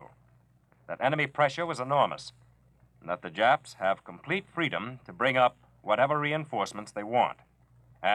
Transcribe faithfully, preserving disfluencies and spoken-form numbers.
that enemy pressure was enormous, and that the Japs have complete freedom to bring up whatever reinforcements they want.